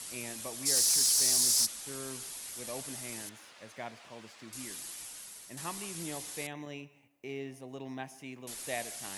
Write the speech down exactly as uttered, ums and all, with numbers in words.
And but we are a church family who serve with open hands as God has called us to here. And how many of you know family is a little messy, a little sad at times?